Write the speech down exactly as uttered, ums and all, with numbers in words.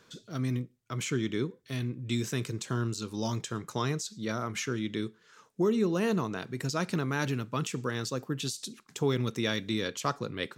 I mean, I'm sure you do. And do you think in terms of long-term clients? Yeah, I'm sure you do. Where do you land on that? Because I can imagine a bunch of brands, like we're just toying with the idea, chocolate makers.